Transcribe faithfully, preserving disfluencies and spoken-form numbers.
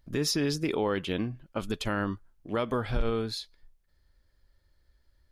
This is the origin of the term rubber hose.